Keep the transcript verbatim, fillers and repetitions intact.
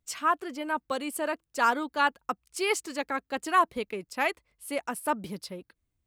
छात्र जेना परिसरक चारूकात अपचेष्ट जकाँ कचरा फेकैत छथि से असभ्य छैक ।